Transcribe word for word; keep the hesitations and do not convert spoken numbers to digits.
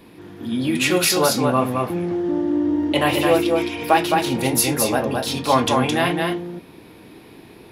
You chose to let me love you. And I feel like if I can convince you to let me keep on doing that,